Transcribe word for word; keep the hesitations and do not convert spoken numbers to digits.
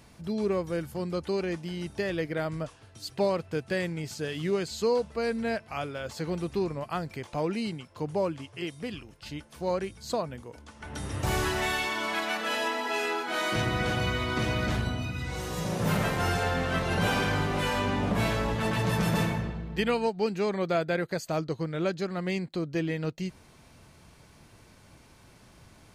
Durov, il fondatore di Telegram Sport Tennis U S Open. Al secondo turno anche Paolini, Cobolli e Bellucci, fuori Sonego. Di nuovo buongiorno da Dario Castaldo con l'aggiornamento delle notizie.